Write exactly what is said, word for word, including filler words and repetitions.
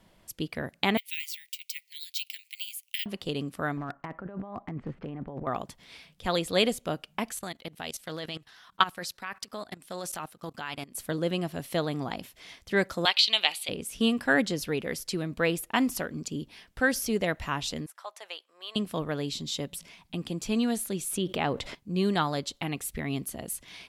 speaker and advisor to technology companies advocating for a more equitable and sustainable world. Kelly's latest book, Excellent Advice for Living, offers practical and philosophical guidance for living a fulfilling life. Through a collection of essays, he encourages readers to embrace uncertainty, pursue their passions, cultivate meaningful relationships, and continuously seek out new knowledge and experiences.